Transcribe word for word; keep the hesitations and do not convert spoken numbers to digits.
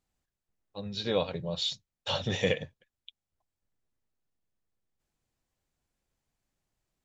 感じではありましたね。